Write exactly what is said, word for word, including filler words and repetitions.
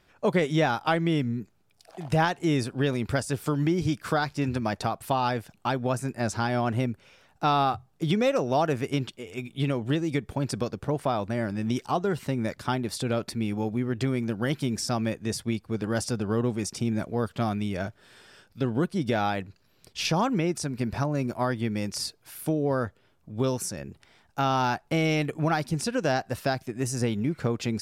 Okay, yeah, I mean, that is really impressive. For me, he cracked into my top five. I wasn't as high on him. Uh, you made a lot of, in, you know, really good points about the profile there. And then the other thing that kind of stood out to me, well, we were doing the ranking summit this week with the rest of the RotoViz team that worked on the uh, the rookie guide. Sean made some compelling arguments for Wilson. Uh, and when I consider that, the fact that this is a new coaching